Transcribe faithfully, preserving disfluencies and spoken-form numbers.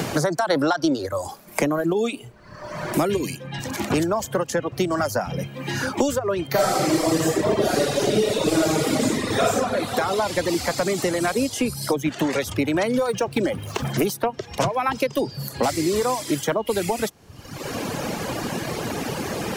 Presentare Vladimiro, che non è lui, ma lui, il nostro cerottino nasale. Usalo in casa. Allarga delicatamente le narici, così tu respiri meglio e giochi meglio. Visto? Provala anche tu. Vladimiro, il cerotto del buon respiro.